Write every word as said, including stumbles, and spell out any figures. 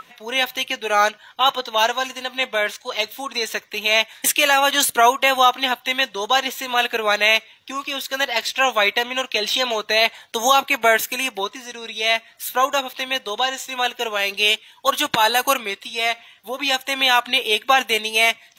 पूरे हफ्ते के दौरान आप इतवार वाले दिन अपने बर्ड्स को एग फूड दे सकते हैं। इसके अलावा जो स्प्राउट है वो आपने हफ्ते में दो बार इस्तेमाल करवाना है, क्योंकि उसके अंदर एक्स्ट्रा विटामिन और कैल्शियम होता है, तो वो आपके बर्ड्स के लिए बहुत ही जरूरी है। स्प्राउट आप हफ्ते में दो बार इस्तेमाल करवाएंगे। और जो पालक और मेथी है वो भी हफ्ते में आपने एक बार देनी है।